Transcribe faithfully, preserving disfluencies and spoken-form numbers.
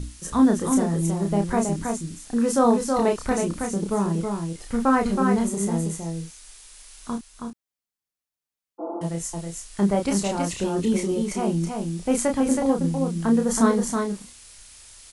honour the ceremony with their presence, and resolved to make presents to the bride, to provide her with necessaries. Service, and their discharge being easily obtained, they set up an organ under the sign of